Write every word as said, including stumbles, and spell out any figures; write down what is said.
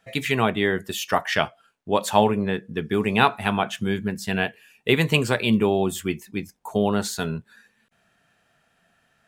It gives you an idea of the structure, what's holding the, the building up, how much movement's in it, even things like indoors with, with cornice and